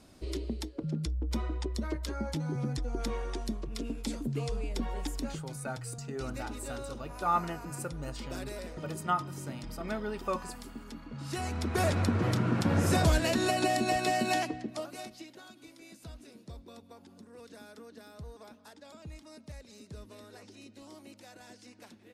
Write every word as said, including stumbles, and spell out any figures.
Sex too, in that sense of like dominance and submission, but it's not the same. So I'm gonna really focus.